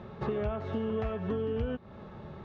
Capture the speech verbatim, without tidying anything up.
से आंसू अब